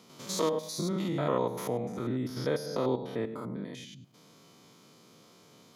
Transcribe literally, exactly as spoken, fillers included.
So three arrow forms the least less okay combination.